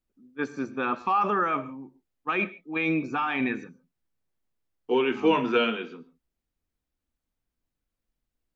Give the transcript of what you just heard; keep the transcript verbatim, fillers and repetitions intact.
this is the father of right-wing Zionism. Or reform um, Zionism.